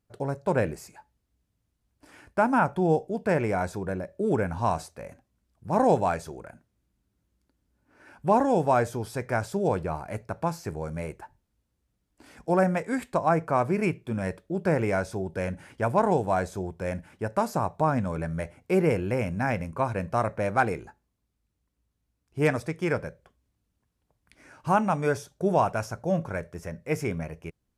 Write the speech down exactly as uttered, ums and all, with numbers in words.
ole todellisia. Tämä tuo uteliaisuudelle uuden haasteen, varovaisuuden. Varovaisuus sekä suojaa että passivoi meitä. Olemme yhtä aikaa virittyneet uteliaisuuteen ja varovaisuuteen ja tasapainoilemme edelleen näiden kahden tarpeen välillä. Hienosti kirjoitettu. Hanna myös kuvaa tässä konkreettisen esimerkin